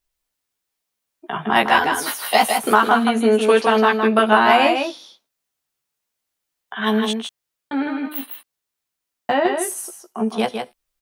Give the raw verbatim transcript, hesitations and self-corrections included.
Nochmal ganz festmachen, diesen Schulter-Nackenbereich. Anspannen, Hals und jetzt